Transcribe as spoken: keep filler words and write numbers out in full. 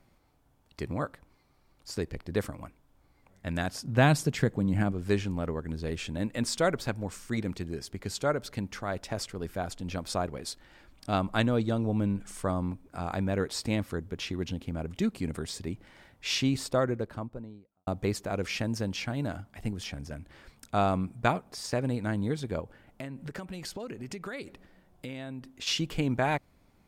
It didn't work. So they picked a different one. And that's that's the trick when you have a vision-led organization. And, and startups have more freedom to do this because startups can try, test really fast and jump sideways. Um, I know a young woman from, uh, I met her at Stanford, but she originally came out of Duke University. She started a company uh, based out of Shenzhen, China. I think it was Shenzhen, um, about seven, eight, nine years ago. And the company exploded. It did great. And she came back